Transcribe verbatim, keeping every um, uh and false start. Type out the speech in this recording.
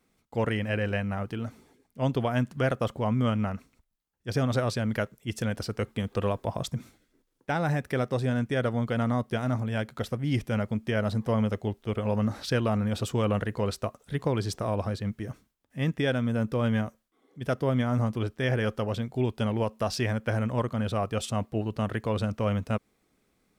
koriin edelleen näytillä. Ontuva vertauskuva myönnän, ja se on se asia, mikä itselleni tässä tökkii nyt todella pahasti. Tällä hetkellä tosiaan en tiedä, voinko enää nauttia N H L-jääkiekkosta viihteönä, kun tiedän sen toimintakulttuurin olevan sellainen, jossa suojellaan rikollista, rikollisista alhaisimpia. En tiedä, miten toimia, mitä toimia N H L tulisi tehdä, jotta voisin kuluttajana luottaa siihen, että heidän organisaatiossaan puututaan rikolliseen toimintaan